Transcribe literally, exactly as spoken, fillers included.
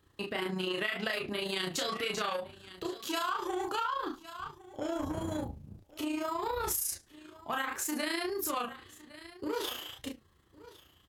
पहननी, red light नहीं है, चलते जाओ, तो क्या होगा? ओहो, केओस और एक्सीडेंट्स और